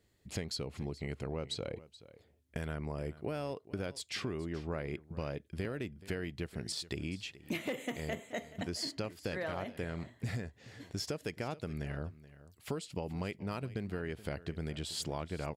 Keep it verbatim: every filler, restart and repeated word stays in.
think so from looking at their website. And I'm like, well, that's true, you're right, but they're at a very different stage. And the stuff that really? got them, the stuff that got them there, first of all, might not have been very effective, and they just slogged it out